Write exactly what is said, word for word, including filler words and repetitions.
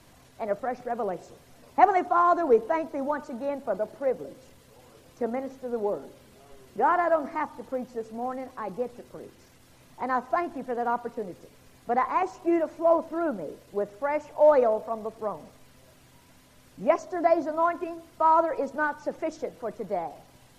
and a fresh revelation. Heavenly Father, we thank Thee once again for the privilege to minister the Word. God, I don't have to preach this morning. I get to preach. And I thank You for that opportunity. But I ask You to flow through me with fresh oil from the throne. Yesterday's anointing, Father, is not sufficient for today.